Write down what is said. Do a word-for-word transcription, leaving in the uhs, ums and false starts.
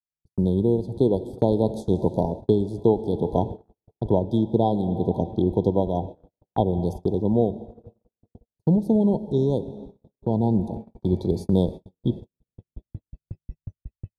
ですね、いろいろ例えば機械学習とか、ベイズ統計とか、あとはディープラーニングとかっていう言葉があるんですけれども、そもそもの エーアイ は何だっていうとですね、